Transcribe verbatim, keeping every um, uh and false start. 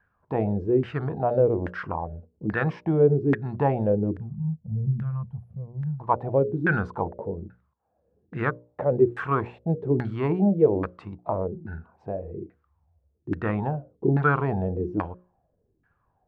den sich miteinander rutschlagen. Und dann stören sie den Dänen auf um dann zu fragen, was er wohl besonders gut kann. Er kann die Früchten tun jeden Jahrtid ernten, sagt er. Die Dänen gehen wir rein in die Saat.